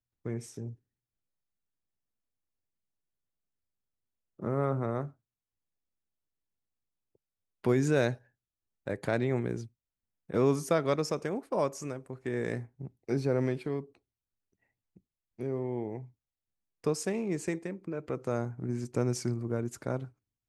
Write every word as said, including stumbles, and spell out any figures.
Conheci. Aham. Pois é. É carinho mesmo. Eu uso agora, eu só tenho fotos, né? Porque geralmente eu, eu tô sem, sem tempo, né, pra estar visitando esses lugares, cara.